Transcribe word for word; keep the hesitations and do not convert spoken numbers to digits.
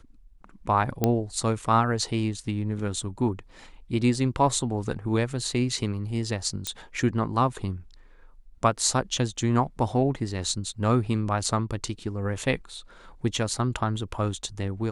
by all so far as he is the universal good, it is impossible that whoever sees him in his essence should not love him. But such as do not behold his essence know him by some particular effects, which are sometimes opposed to their will.